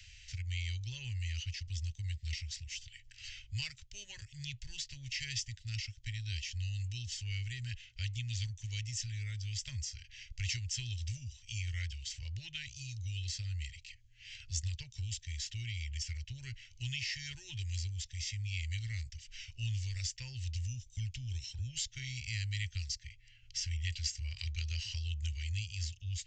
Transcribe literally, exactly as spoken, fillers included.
Некоторыми ее главами я хочу познакомить наших слушателей. Марк Помер не просто участник наших передач, но он был в свое время одним из руководителей радиостанции, причем целых двух, и «Радио Свобода», и «Голоса Америки». Знаток русской истории и литературы, он еще и родом из русской семьи эмигрантов. Он вырастал в двух культурах – русской и американской. Свидетельства о годах Холодной войны из уст